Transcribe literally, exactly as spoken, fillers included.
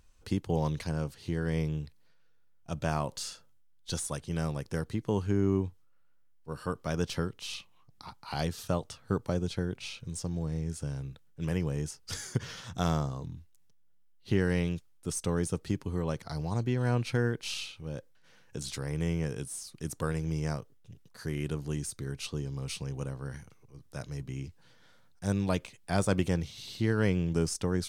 people and kind of hearing about just like, you know, like there are people who were hurt by the church. I, I felt hurt by the church in some ways and in many ways. um, hearing the stories of people who are like, I want to be around church, but it's draining. It's, it's burning me out creatively, spiritually, emotionally, whatever that may be. And like, as I began hearing those stories